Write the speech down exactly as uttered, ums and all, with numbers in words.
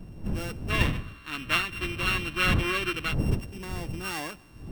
But no, I'm bouncing down the gravel road at about sixty miles an hour.